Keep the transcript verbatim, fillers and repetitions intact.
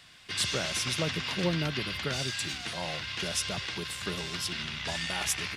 Express is like a core nugget of gratitude, all dressed up with frills and bombastic